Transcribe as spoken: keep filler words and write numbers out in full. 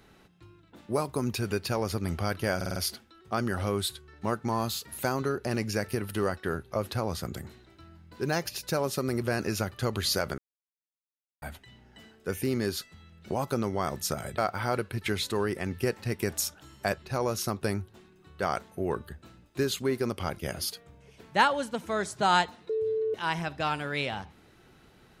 Welcome to the Tell Us Something podcast. I'm your host, Mark Moss, founder and executive director of Tell Us Something. The next Tell Us Something event is October seventh. The theme is Walk on the Wild Side, uh, how to pitch your story and get tickets at tell us something dot org. This week on the podcast. That was the first thought. I have gonorrhea.